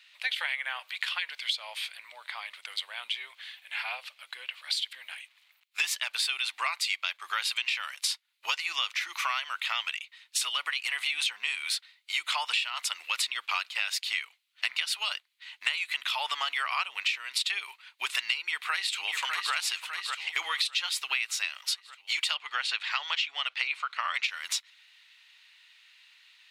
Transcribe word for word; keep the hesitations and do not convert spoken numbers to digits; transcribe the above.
Thanks for hanging out. Be kind with yourself and more kind with those around you, and have a good rest of your night. This episode is brought to you by Progressive Insurance. Whether you love true crime or comedy, celebrity interviews or news, you call the shots on what's in your podcast queue. And guess what? Now you can call them on your auto insurance, too, with the Name Your Price tool from Progressive. It works just the way it sounds. You tell Progressive how much you want to pay for car insurance,